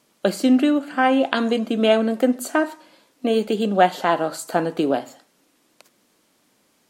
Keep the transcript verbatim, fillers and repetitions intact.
Oes unrhyw rhai am fynd i mewn yn gyntaf, neu ydy hi'n well aros tan y diwedd?